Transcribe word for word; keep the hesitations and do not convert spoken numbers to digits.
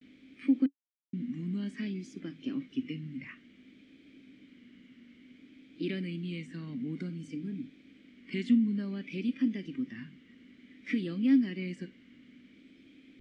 폭은 문화사일 수밖에 없기 때문이다. 이런 의미에서 모더니즘은 대중문화와 대립한다기보다 그 영향 아래에서